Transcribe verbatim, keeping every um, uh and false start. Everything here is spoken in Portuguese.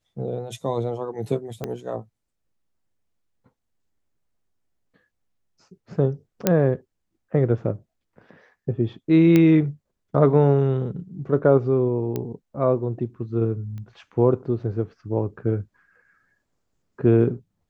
Eh, na escola já não jogo há muito tempo, mas também jogava. Sim, é, é engraçado. É fixe. E algum, por acaso, há algum tipo de, de desporto, sem ser futebol, que, que,